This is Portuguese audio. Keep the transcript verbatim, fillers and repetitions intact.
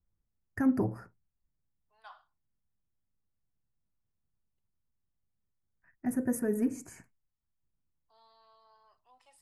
Cantor. Não. Essa pessoa existe? Hum, em que